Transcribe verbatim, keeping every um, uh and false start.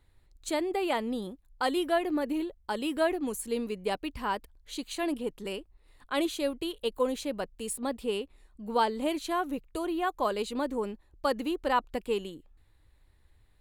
चंद यांनी अलीगढमधील अलीगढ मुस्लिम विद्यापीठात शिक्षण घेतले आणि शेवटी एकोणीसशे बत्तीस मध्ये ग्वाल्हेरच्या व्हिक्टोरिया कॉलेजमधून पदवी प्राप्त केली.